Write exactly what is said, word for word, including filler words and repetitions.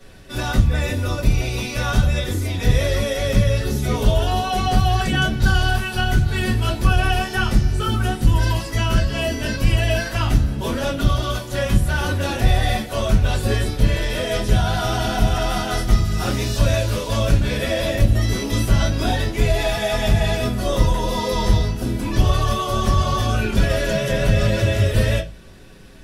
La melodía del silencio. Voy a andar las mismas huellas sobre sus calles de tierra. Por la noche hablaré con las estrellas. A mi pueblo volveré cruzando el tiempo. Volveré.